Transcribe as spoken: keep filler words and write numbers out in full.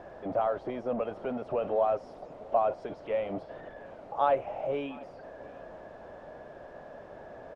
entire season, but it's been this way the last five, six games. I hate